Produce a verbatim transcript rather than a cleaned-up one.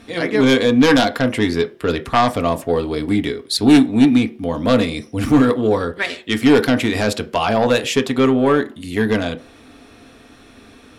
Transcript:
I get, and they're not countries that really profit off war the way we do. So we, we make more money when we're at war. Right. If you're a country that has to buy all that shit to go to war, you're going to